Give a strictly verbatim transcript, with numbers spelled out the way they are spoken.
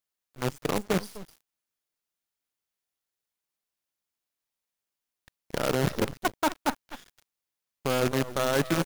nas trocas. Caramba. Fazem parte do